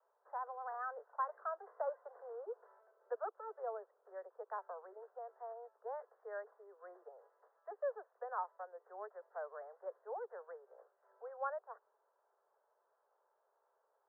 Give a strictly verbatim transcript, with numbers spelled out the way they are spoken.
travel around. It's quite a conversation piece. The Bookmobile is here to kick off our reading campaign, Get Cherokee Reading. This is a spinoff from the Georgia program, Get Georgia Reading. We wanted to